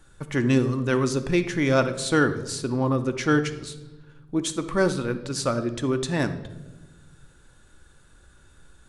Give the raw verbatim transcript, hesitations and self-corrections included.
afternoon, there was a patriotic service in one of the churches, which the president decided to attend.